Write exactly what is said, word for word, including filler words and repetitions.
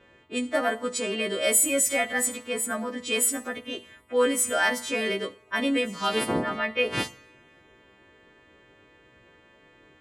ఇంతవరకు చేయలేదు. SC ST atrocity case నమోదు చేసినప్పటికీ పోలీసులు అరెస్ట్ చేయలేదు అని మేము భావిస్తున్నామంటే